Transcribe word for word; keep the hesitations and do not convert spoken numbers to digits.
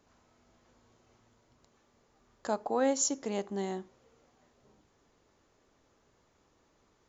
какое секретное